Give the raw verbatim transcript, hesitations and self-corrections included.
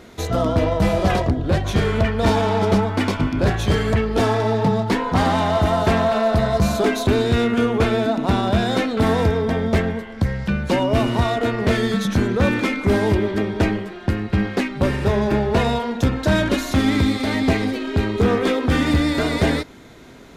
I'll let you know, let you know. I searched everywhere, high and low, for a heart in which true love could grow, but no one took time to see the real me.